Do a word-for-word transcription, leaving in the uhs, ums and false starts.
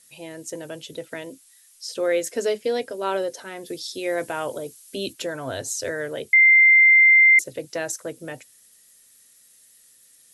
hands in a bunch of different stories, because I feel like a lot of the times we hear about like beat journalists or like specific desk like Metro